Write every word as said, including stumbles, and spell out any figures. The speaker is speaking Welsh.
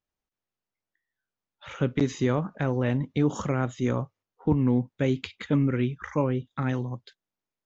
Rhybuddio Elen uwchraddio hwnnw Beic Cymru rhoi aelod.